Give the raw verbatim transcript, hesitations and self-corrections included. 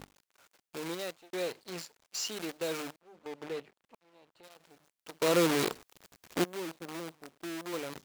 У меня тебя из Сири даже Google, блядь, у меня театр тупорылый. Уволься, нахуй, ты уволен.